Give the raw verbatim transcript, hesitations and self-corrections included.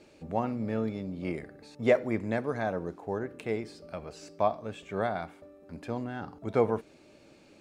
One million years. Yet we've never had a recorded case of a spotless giraffe until now. With over